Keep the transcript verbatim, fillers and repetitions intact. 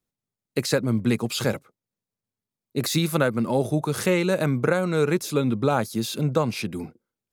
Ik zet mijn blik op scherp. Ik zie vanuit mijn ooghoeken gele en bruine ritselende blaadjes een dansje doen.